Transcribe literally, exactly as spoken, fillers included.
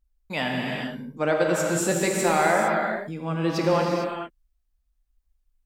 and whatever the specifics are, you wanted it to go on